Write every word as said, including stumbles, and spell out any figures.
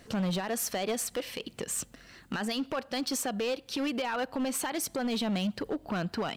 planejar as férias perfeitas. Mas é importante saber que o ideal é começar esse planejamento o quanto antes.